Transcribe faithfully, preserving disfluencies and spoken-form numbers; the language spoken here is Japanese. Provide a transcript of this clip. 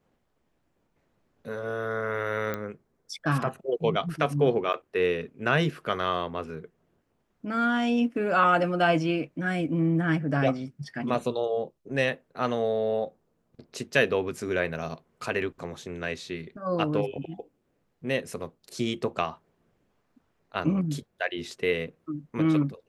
うーん、2しか。つ候補が、2つ候補があって、ナイフかな、まず。ナイフ、ああ、でも大事。ナイ、うんナイフいや、大事。確かまあ、に。その、ね、あのーちっちゃい動物ぐらいなら枯れるかもしれないし、あと、そうですね。ね、その木とか、あの、うん。切ったりして、まあ、ちょっうん。と